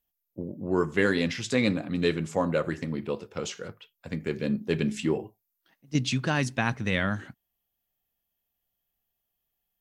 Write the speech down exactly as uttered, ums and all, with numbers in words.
were very interesting. And I mean, they've informed everything we built at Postscript. I think they've been, they've been fuel. Did you guys back there